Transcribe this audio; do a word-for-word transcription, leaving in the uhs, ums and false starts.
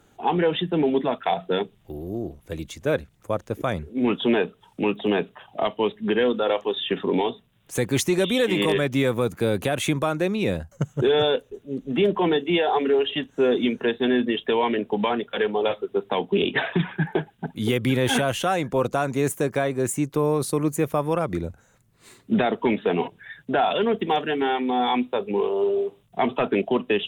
am reușit să mă mut la casă. Uh, felicitări! Foarte fain! Mulțumesc! Mulțumesc! A fost greu, dar a fost și frumos. Se câștigă bine și... din comedie, văd că chiar și în pandemie. Din comedie am reușit să impresionez niște oameni cu bani care mă lasă să stau cu ei. E bine și așa, important este că ai găsit o soluție favorabilă. Dar cum să nu? Da, în ultima vreme am, am, stat, am stat în curte și